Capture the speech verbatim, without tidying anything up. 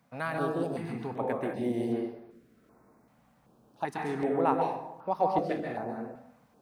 หน้านี้พวกผมทำตัวปกติดีใครจะไปรู้ล่ะว่าเขาคิดแบบนั้น